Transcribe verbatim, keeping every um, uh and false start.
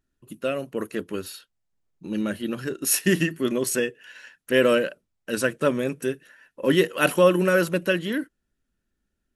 Lo quitaron porque, pues, me imagino que sí, pues no sé, pero eh, exactamente. Oye, ¿has jugado alguna vez Metal Gear?